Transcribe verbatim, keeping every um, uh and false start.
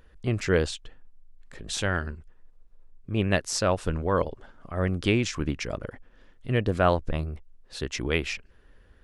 interest, concern mean that self and world are engaged with each other in a developing situation.